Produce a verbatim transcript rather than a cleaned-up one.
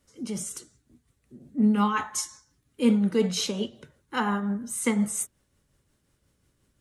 just not in good shape um, since